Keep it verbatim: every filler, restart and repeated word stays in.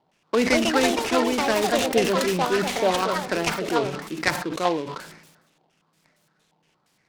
Oedd yn dweud celwyddau felly fod ni'n gweithio o adre heddiw i gadw golwg.